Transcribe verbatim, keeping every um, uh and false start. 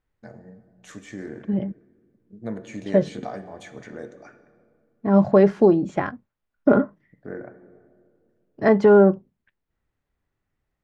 嗯，出去对，那么剧烈确实，的去打羽毛球之类的吧。然后恢复一下。对的。那就